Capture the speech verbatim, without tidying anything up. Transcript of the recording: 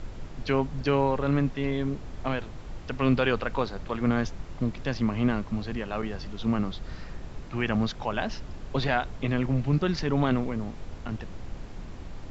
Yo, yo realmente, a ver, te preguntaría otra cosa. ¿Tú alguna vez, como que te has imaginado cómo sería la vida si los humanos tuviéramos colas? O sea, en algún punto el ser humano, bueno, ante